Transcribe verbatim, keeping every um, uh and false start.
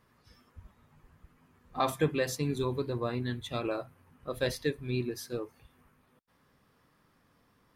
After blessings over the wine and challah, a festive meal is served.